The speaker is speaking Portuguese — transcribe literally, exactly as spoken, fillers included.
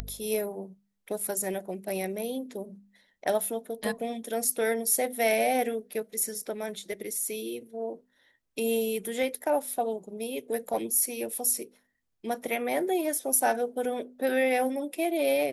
que eu tô fazendo acompanhamento, ela falou que eu tô com um transtorno severo, que eu preciso tomar antidepressivo. E do jeito que ela falou comigo, é como se eu fosse uma tremenda irresponsável por, um, por eu não querer